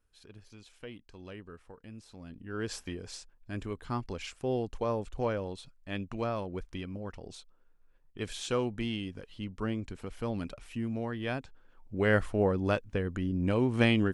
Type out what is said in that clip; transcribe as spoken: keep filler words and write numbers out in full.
It is his fate to labor for insolent Eurystheus, and to accomplish full twelve toils, and dwell with the immortals. If so be that he bring to fulfilment a few more yet, wherefore let there be no vain